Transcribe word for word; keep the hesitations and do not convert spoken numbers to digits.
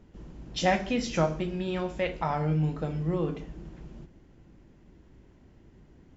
Jack is dropping me off at Arumugam Road.